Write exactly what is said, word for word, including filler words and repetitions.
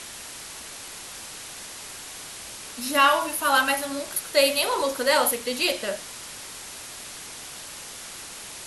Já ouvi falar, mas eu nunca escutei nenhuma música dela, você acredita?